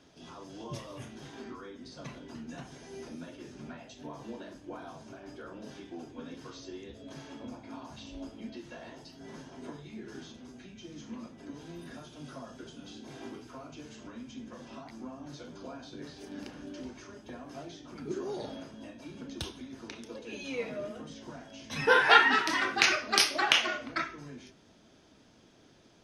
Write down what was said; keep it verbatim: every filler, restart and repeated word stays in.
I love creating something from nothing and make it magical. I want that wow factor. I want people, when they first see it, oh my gosh, you did that? For years, P J's run a booming custom car business with projects ranging from hot rods and classics to a tricked-out ice cream cool. truck and even to a vehicle he built entirely from scratch.